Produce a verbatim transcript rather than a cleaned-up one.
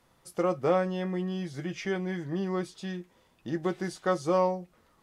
страдания мы неизречены в милости, ибо Ты сказал: